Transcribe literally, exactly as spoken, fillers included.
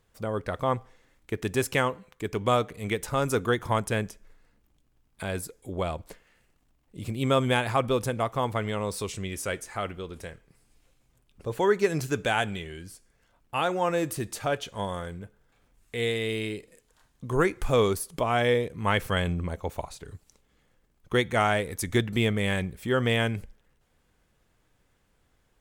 network dot com. Get the discount, get the bug, and get tons of great content as well. You can email me, Matt at how to build a tent dot com. Find me on all the social media sites, How to Build a Tent. Before we get into the bad news, I wanted to touch on a great post by my friend Michael Foster. Great guy. It's a good to be a man. If you're a man,